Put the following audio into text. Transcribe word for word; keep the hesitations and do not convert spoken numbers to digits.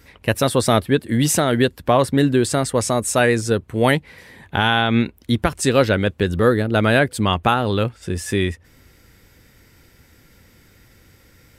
quatre cent soixante-huit, huit cent huit passes, mille deux cent soixante-seize points. Euh, il partira jamais de Pittsburgh. Hein. De la manière que tu m'en parles, là, c'est... c'est...